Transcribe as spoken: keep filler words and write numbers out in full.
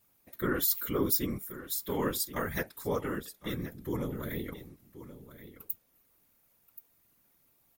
Edgar's clothing stores are headquartered in Bulawayo.